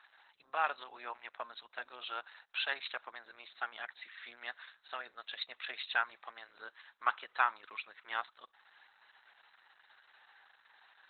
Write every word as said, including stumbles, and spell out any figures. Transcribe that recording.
I bardzo ujął mnie pomysł tego, że przejścia pomiędzy miejscami akcji w filmie są jednocześnie przejściami pomiędzy makietami różnych miast.